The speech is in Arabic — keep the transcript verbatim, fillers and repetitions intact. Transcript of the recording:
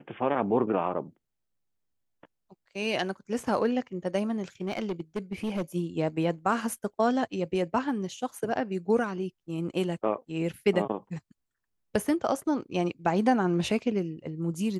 فرع برج العرب. اوكي، انا كنت لسه هقول لك انت دايما الخناقه اللي بتدب فيها دي يا بيتبعها استقاله يا بيتبعها ان الشخص بقى بيجور عليك ينقلك اه. يرفدك. اه. بس انت اصلا يعني بعيدا عن مشاكل ال- المدير